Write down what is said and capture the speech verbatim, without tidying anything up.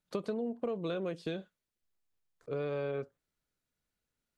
Tô tendo um problema aqui. É,